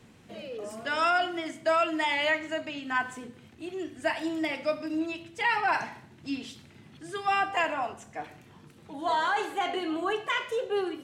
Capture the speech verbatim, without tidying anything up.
Zdolny, zdolna, jak żeby inaczej. In, za innego bym nie chciała iść. Złota rączka. Oj, żeby mój taki był